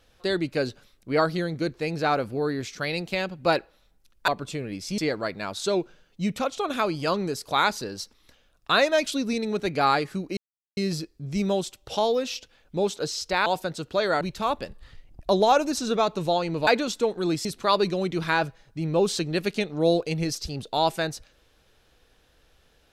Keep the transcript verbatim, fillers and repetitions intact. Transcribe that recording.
there because we are hearing good things out of Warriors training camp, but opportunities. You see it right now. So you touched on how young this class is. I am actually leaning with a guy who is the most polished, most established offensive player out of Toppin. A lot of this is about the volume of, I just don't really see he's probably going to have the most significant role in his team's offense.